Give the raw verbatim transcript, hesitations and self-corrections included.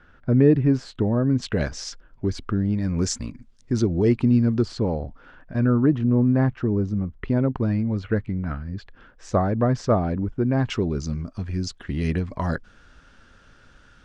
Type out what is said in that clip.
Amid his storm and stress, whispering and listening, his awakening of the soul, an original naturalism of piano playing was recognized, side by side with the naturalism of his creative art.